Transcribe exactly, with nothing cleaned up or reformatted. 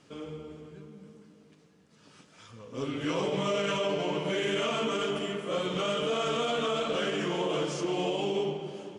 اليوم يوم القيامة فماذا لنا أيها الشعوب